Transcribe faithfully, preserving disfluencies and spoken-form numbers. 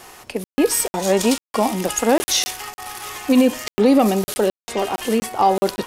Okay, these are ready to go in the fridge. We need to leave them in the fridge for at least an hour to